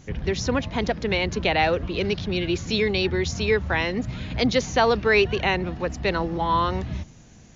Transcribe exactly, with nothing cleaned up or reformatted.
There's so much pent-up demand to get out, be in the community, see your neighbors, see your friends, and just celebrate the end of what's been a long